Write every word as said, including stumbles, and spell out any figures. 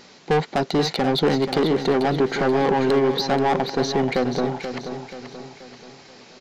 Both parties can also indicate if they want to travel only with someone of the same gender.